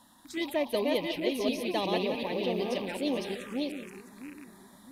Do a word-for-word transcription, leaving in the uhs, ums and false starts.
就是在走演学习遇到没有观众的侥幸。